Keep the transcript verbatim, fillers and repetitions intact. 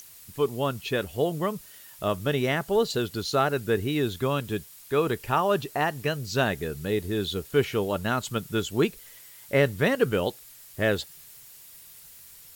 Foot one Chet Holmgren of Minneapolis has decided that he is going to go to college at Gonzaga, made his official announcement this week. And Vanderbilt has